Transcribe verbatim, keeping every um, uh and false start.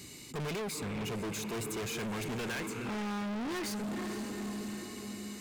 Памыліўся, можа быць, штосьці яшчэ можна дадаць? А, не.